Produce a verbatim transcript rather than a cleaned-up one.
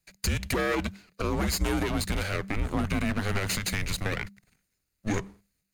Did God always know that was going to happen, or did Abraham actually change his mind? What?